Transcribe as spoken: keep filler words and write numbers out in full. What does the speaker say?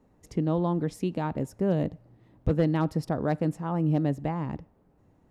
to no longer see God as good, but then now to start reconciling him as bad.